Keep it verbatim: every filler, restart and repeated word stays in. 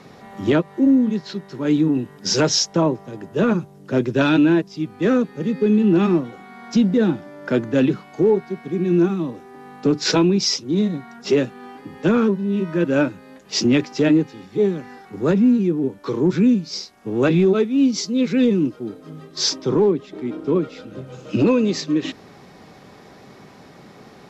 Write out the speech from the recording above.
Я улицу твою застал тогда, когда она тебя припоминала, тебя, когда легко ты приминала тот самый снег, те давние года. Снег тянет вверх, лови его, кружись, лови, лови снежинку, строчкой точно, ну не смеши.